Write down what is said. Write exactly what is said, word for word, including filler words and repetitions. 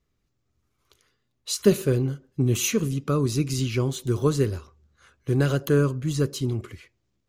Stephen ne survit pas aux exigences de Rosella, le narrateur Buzzati non plus.